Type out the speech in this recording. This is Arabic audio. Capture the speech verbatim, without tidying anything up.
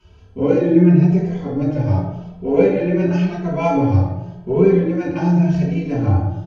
وويل لمن هتك حرمتها، وويل لمن أحرق بابها، وويل لمن آذى خليلها.